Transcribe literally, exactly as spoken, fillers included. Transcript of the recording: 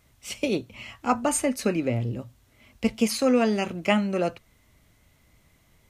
Sì, abbassa il suo livello, perché solo allargando la tua